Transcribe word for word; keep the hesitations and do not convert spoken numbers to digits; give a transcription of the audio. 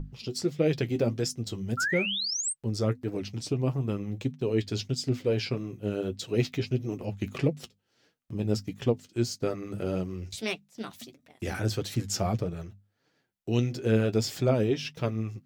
Schnitzelfleisch, da geht er am besten zum Metzger und sagt, ihr wollt Schnitzel machen, dann gibt er euch das Schnitzelfleisch schon äh, zurechtgeschnitten und auch geklopft. Und wenn das geklopft ist, dann ähm, schmeckt es noch viel besser. Ja, das wird viel zarter dann. Und äh, das Fleisch kann